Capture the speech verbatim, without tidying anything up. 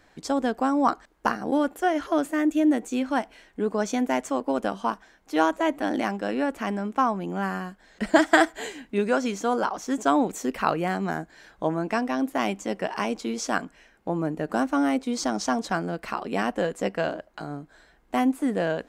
宇宙的官网，把握最后三天的机会，如果现在错过的话，就要再等两个月才能报名啦。如果是说老师中午吃烤鸭吗？我们刚刚在这个 I G 上，我们的官方 I G 上上传了烤鸭的这个嗯单字的